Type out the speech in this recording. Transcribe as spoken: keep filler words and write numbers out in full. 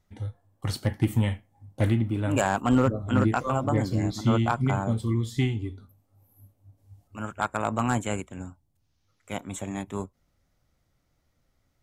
perspektifnya. Tadi dibilang enggak, menurut menurut gitu, akal abang aja, menurut akal solusi gitu. Menurut akal abang aja gitu loh. Kayak misalnya tuh